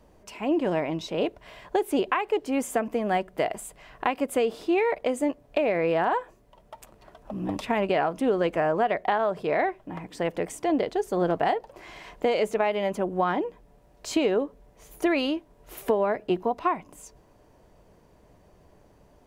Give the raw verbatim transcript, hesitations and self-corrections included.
rectangular in shape. Let's see, I could do something like this. I could say here is an area. I'm going to try to get, I'll do like a letter L here, and I actually have to extend it just a little bit. That is divided into one, two, three, four equal parts.